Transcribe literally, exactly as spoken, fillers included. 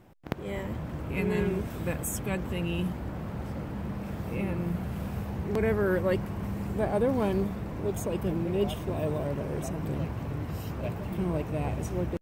Yeah. And, and then, then that scud thingy. And whatever, like, the other one looks like a midge fly larva or something. Kind of like that. It's like